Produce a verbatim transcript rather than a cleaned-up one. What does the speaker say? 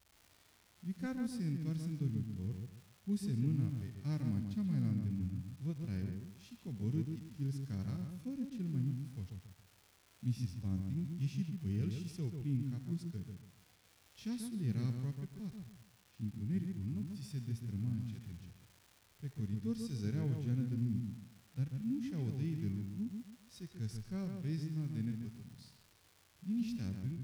Vicarul se întoarse în dormitor, puse mâna pe arma cea mai la îndemână, vătraiul, și coborâ tiptil scara fără cel mai mic foș. missis Bunting ieși după el și se opri în capul scării. Ceasul era aproape patru și întunericul nopții se destrăma încet încet. Pe coridor se zărea o geană de lumină, dar prin ușa odăii de lucru se căsca bezna de nepătruns. Liniștea adâncă